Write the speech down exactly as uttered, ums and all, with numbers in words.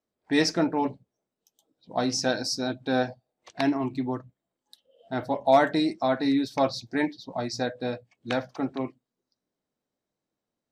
pace control. So I set, set uh, N on keyboard. And for R T, R T used for sprint, so I set uh, left control.